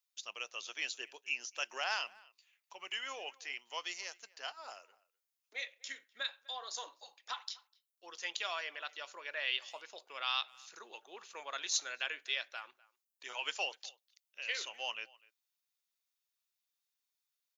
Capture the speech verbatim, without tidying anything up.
lyssnar på detta så finns vi på Instagram. Kommer du ihåg, Tim, vad vi heter där? Med kul med Aronsson och Pack. Och då tänker jag, Emil, att jag frågar dig, har vi fått några frågor från våra lyssnare där ute i etern? Det har vi fått, kul. Som vanligt.